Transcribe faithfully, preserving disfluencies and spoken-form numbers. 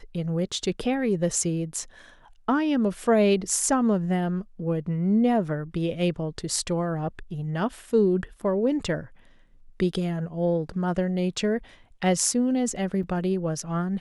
in which to carry the seeds, I am afraid some of them would never be able to store up enough food for winter, began Old Mother Nature as soon as everybody was on